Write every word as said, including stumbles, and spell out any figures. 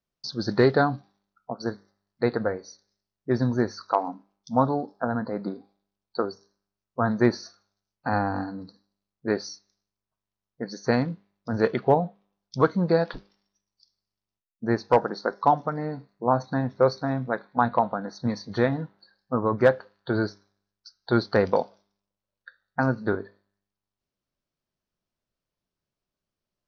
with the data of the database using this column, model element I D. So when this and this is the same, when they're equal, we can get these properties like company, last name, first name, like my company, Smith Jane. We will get to this to this table. And let's do it.